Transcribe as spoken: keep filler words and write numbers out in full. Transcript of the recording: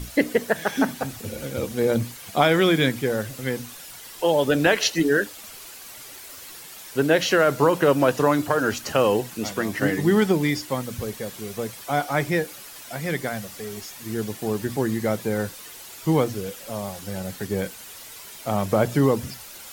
Oh, man. I really didn't care. I mean, oh, the next year, the next year I broke up my throwing partner's toe in spring training. We, we were the least fun to play catch with. Like I, I hit, I hit a guy in the face the year before, before you got there. Who was it? Oh man, I forget. Uh, but I threw a